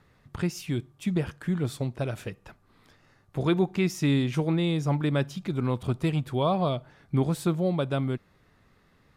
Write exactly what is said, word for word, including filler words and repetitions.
précieux tubercules sont à la fête. Pour évoquer ces journées emblématiques de notre territoire, nous recevons Madame